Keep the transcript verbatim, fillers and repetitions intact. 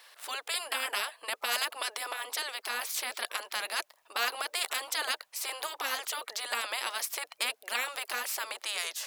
फुलपिङ डाँडा नेपालक मध्यमांचल विकास क्षेत्र अंतर्गत बागमती अंचलक सिन्धुपाल्चोक जिला में अवस्थित एक ग्राम विकास समिति अछि।